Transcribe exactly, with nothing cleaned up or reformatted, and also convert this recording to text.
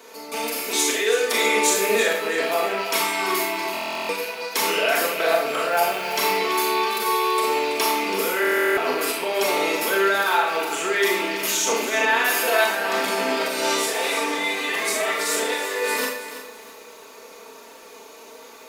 Still beats in every heart like a battle cry. Where I was born, where I was raised, so when I die, take me to Texas.